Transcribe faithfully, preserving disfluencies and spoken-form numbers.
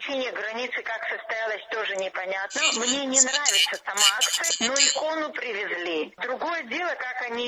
пересечение границы как состоялось, тоже непонятно. Мне не нравится сама акция, но икону привезли. Другое дело, как они